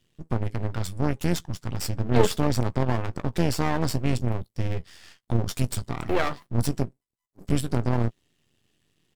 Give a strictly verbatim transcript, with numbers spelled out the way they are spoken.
kumppani, kanssa voi keskustella siitä myös Just. toisella tavalla, että okei, saa olla se viisi minuuttia, kun skitsotaan, mutta sitten pystytään tavallaan